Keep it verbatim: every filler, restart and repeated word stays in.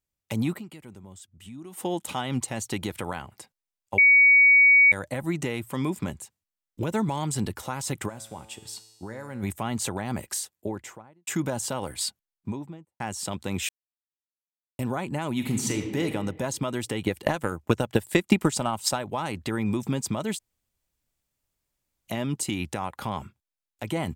And you can get her the most beautiful time-tested gift around. A Wear every day from Movement. Whether mom's into classic dress watches, rare and refined ceramics, or tried-and-true bestsellers, Movement has something. Sh- and right now, you can save big on the best Mother's Day gift ever with up to fifty percent off site-wide during Movement's Mother's Day. M T dot com. Again,